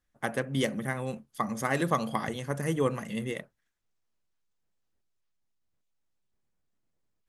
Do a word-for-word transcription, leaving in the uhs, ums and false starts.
อาจจะเบี่ยงไปทางฝั่งซ้ายหรือฝั่งขวาอย่างเงี้ยเขาจะให้โยนใหม่ไหมพี่